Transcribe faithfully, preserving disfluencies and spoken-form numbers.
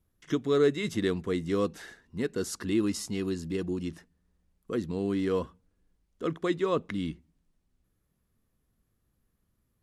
По родителям пойдет, не тоскливость с ней в избе будет. Возьму ее, только пойдет ли?